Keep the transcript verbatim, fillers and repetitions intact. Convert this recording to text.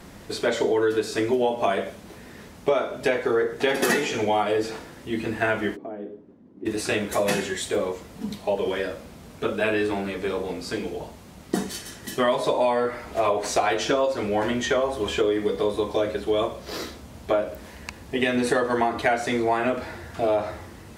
the special order, this single wall pipe. But decora decoration wise, you can have your pipe be the same color as your stove all the way up. But that is only available in the single wall. There also are uh, side shelves and warming shelves. We'll show you what those look like as well. But again, this is our Vermont Castings lineup. Uh,